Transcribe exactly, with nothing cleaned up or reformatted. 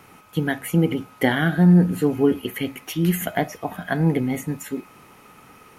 Die Maxime liegt darin, sowohl effektiv als auch angemessen zu